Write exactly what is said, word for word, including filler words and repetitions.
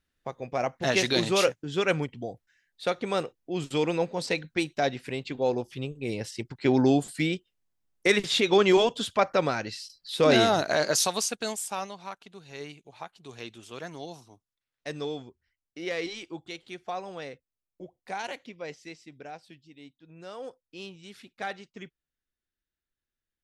Pra comparar, É porque o Zoro, gigante. o Zoro é muito bom. Só que, mano, o Zoro não consegue peitar de frente igual o Luffy ninguém, assim, porque o Luffy, ele chegou em outros patamares, só Não, ele. é, é só você pensar no hack do rei. O hack do rei do Zoro é novo. É novo. E aí, o que que falam é, o cara que vai ser esse braço direito não em de ficar de